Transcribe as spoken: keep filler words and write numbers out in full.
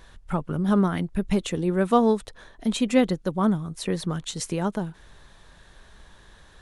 problem her mind perpetually revolved, and she dreaded the one answer as much as the other.